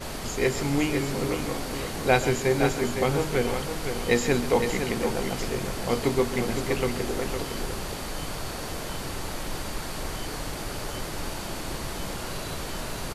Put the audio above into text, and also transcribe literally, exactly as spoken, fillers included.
Es muy, es muy las escenas que pasan, pero es el toque que le da la escena. ¿O tú qué opinas? ¿Qué es lo que te da?